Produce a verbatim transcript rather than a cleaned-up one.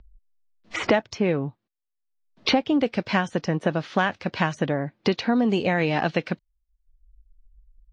Step two. Checking the capacitance of a flat capacitor. Determine the area of the capacitance.